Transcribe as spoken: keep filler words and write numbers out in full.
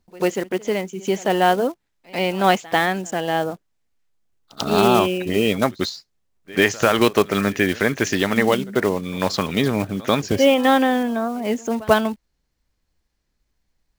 pues el pretzel en sí sí es salado, eh, no es tan salado. Ah, y... ok, no, pues es algo totalmente diferente, se llaman igual, pero no son lo mismo, entonces. Sí, no, no, no, no, es un pan un